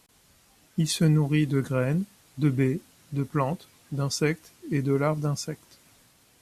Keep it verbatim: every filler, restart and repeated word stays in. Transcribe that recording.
Il se nourrit de graines, de baies, de plantes, d'insectes et de larves d'insectes.